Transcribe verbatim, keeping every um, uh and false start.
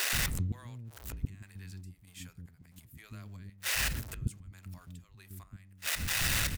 the world, but again, it is a T V show. They're going to make you feel that way. Those women are totally fine.